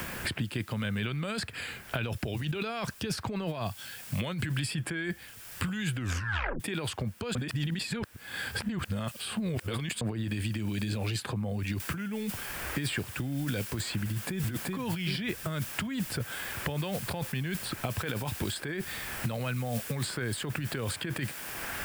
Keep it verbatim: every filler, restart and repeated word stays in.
expliquait quand même Elon Musk. Alors pour huit dollars, qu'est-ce qu'on aura? Moins de publicité, plus de vues lorsqu'on poste des vidéos. Son Vernus envoyer des vidéos et des enregistrements audio plus longs et surtout la possibilité de corriger un tweet pendant trente minutes après l'avoir posté. Normalement, on le sait sur Twitter, ce qui était